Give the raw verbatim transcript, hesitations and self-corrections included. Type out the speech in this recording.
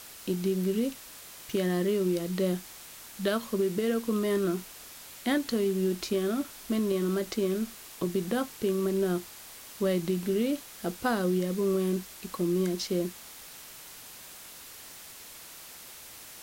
I digri piero aryo wiye adek dok obedo kumeno ento I wi otieno me nino matin obidok piny manok wa digri apar wiye abungwen I kom mia acel.